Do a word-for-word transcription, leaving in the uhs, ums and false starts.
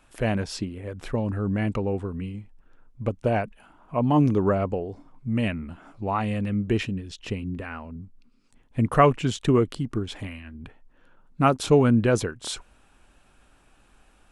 Fantasy had thrown her mantle over me, but that, among the rabble, men, lion ambition is chained down, and crouches to a keeper's hand. Not so in deserts,